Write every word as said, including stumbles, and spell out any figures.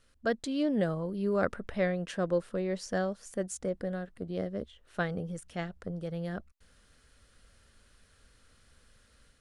"But do you know you are preparing trouble for yourself?" said Stepan Arkadyevitch, finding his cap and getting up.